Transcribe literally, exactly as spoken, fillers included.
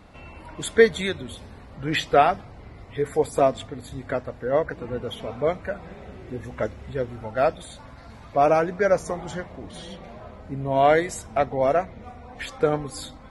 Os pedidos do Estado, reforçados pelo Sindicato Tapioca, através da sua banca de advogados, para a liberação dos recursos. E nós, agora, estamos